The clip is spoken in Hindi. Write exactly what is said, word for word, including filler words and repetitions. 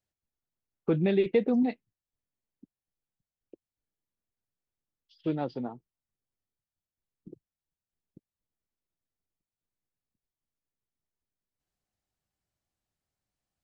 खुद ने लिखे तुमने? सुना सुना।